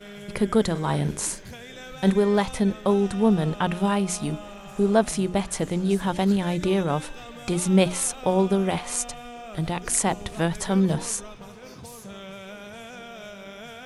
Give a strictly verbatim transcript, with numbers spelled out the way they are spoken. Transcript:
Make a good alliance, and we'll let an old woman advise you, who loves you better than you have any idea of. Dismiss all the rest, and accept Vertumnus.